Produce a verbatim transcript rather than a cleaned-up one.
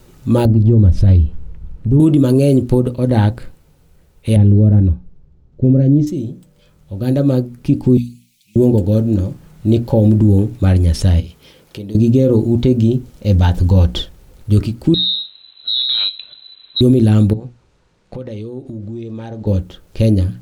mag jo Masai. Dhoudi mang'eny pod odak e alworano. Kuom ranyisi, oganda mag Kikuyu luongo godno ni kom duong' mar Nyasaye, kendo gigero utegi e bath got. Jo Kikuyu yo milambo koda yo ugwe mar got Kenya